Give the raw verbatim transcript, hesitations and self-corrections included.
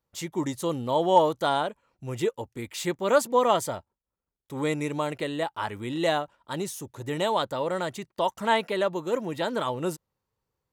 ताची कूडीचो नवो अवतार म्हजे अपेक्षेपरस बरो आसा. तुवें निर्माण केल्ल्या आर्विल्ल्या आनी सुखदिण्या वातावरणाची तोखणाय केल्याबगर म्हज्यान रावना